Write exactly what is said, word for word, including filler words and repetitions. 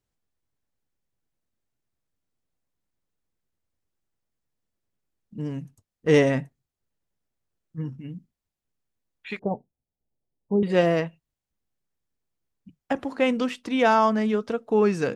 Hum, é. Uhum. Ficam. Pois é. É porque é industrial, né? E outra coisa,